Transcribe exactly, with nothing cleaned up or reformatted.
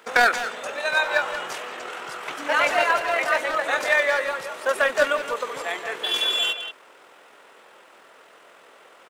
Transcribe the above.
sir centre look photo centre